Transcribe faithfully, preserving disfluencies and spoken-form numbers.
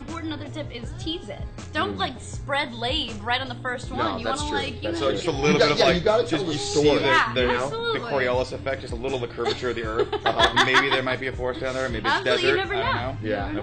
Another tip is tease it. Don't mm. like spread lave right on the first one. No, you want to like, you know, so just a little got, bit of yeah, like, you gotta just you see the, yeah, the, you know, the Coriolis effect, just a little of the curvature of the earth. Uh, maybe there might be a forest down there, maybe it's absolutely, desert. You never know. I don't know. Yeah.